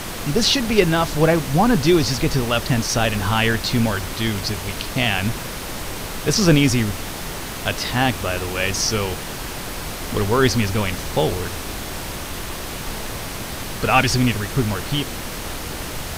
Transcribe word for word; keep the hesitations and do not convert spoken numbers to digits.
This should be enough. What I want to do is just get to the left-hand side and hire two more dudes if we can. This is an easy attack, by the way, so what worries me is going forward. But obviously we need to recruit more people.